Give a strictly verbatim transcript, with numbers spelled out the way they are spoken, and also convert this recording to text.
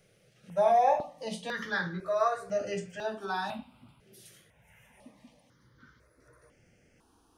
the straight line, because the straight line